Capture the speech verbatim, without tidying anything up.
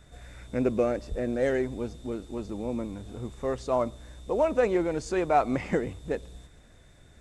in the bunch, and Mary was, was, was the woman who first saw him. But one thing you're going to see about Mary that